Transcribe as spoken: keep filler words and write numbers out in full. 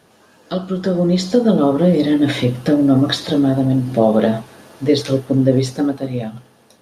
El protagonista de l'obra era en efecte un home extremadament pobre, des del punt de vista material.